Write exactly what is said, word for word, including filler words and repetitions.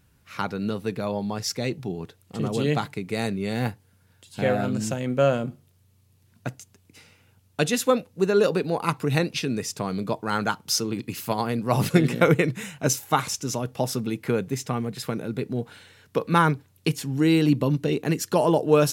had another go on my skateboard. And Did I went you? back again, yeah. Did you go um, around the same berm? I, I just went with a little bit more apprehension this time and got round absolutely fine rather than yeah. going as fast as I possibly could. This time I just went a little bit more. But man, it's really bumpy and it's got a lot worse.